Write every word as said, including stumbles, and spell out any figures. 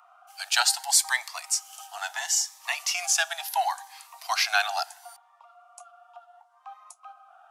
Adjustable spring plates. On a this, nineteen seventy-four, Porsche nine eleven.